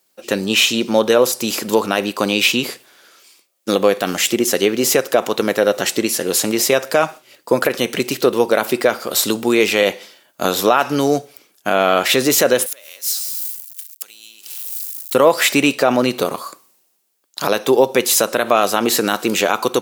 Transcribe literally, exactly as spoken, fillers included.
ten nižší model z tých dvoch najvýkonnejších, lebo je tam štyridsať deväťdesiat a potom je teda tá štyridsať osemdesiat. Konkrétne pri týchto dvoch grafikách sľubuje, že zvládnu šesťdesiat ef pé es pri troch štyri ká monitoroch. Ale tu opäť sa treba zamyslieť nad tým, že ako to